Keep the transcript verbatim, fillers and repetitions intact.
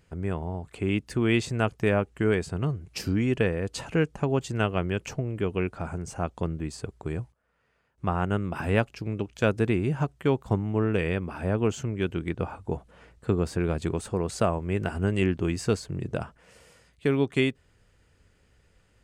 하며 게이트웨이 신학대학교에서는 주일에 차를 타고 지나가며 총격을 가한 사건도 있었고요. 많은 마약 중독자들이 학교 건물 내에 마약을 숨겨두기도 하고 그것을 가지고 서로 싸움이 나는 일도 있었습니다. 결국 게이트